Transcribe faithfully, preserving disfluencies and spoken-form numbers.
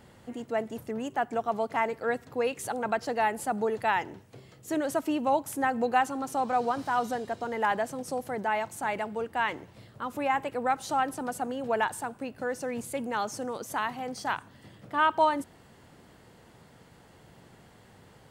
twenty twenty-three, tatlo ka volcanic earthquakes ang nabatyagan sa bulkan. Suno sa Fevox, nagbugas ang masobra one thousand katoneladas ng sulfur dioxide ang bulkan. Ang phreatic eruption sa Masami wala sang precursory signal suno sa ahensya. Kahapon,